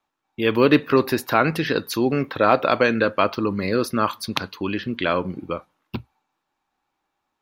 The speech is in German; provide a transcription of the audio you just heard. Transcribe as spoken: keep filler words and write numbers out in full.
Er wurde protestantisch erzogen, trat aber in der Bartholomäusnacht zum katholischen Glauben über.